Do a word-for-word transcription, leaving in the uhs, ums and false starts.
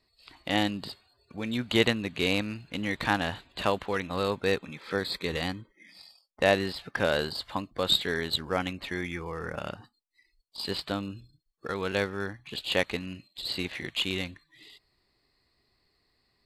And when you get in the game and you're kind of teleporting a little bit when you first get in, that is because Punkbuster is running through your uh, system or whatever, just checking to see if you're cheating.